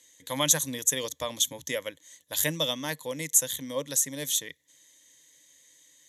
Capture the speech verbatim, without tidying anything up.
כמובן שאנחנו נרצה לראות פער משמעותי, אבל לכן ברמה העקרונית צריך מאוד לשים לב ש...